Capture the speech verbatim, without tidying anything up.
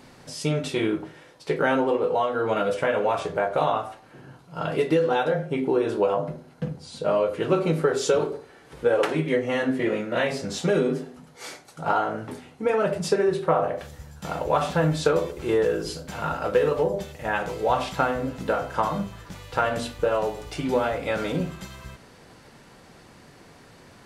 seemed to stick around a little bit longer when I was trying to wash it back off. Uh, it did lather equally as well. So if you're looking for a soap that'll leave your hand feeling nice and smooth, um, you may want to consider this product. Uh, Washtime soap is uh, available at washtime dot com, time spelled T Y M E.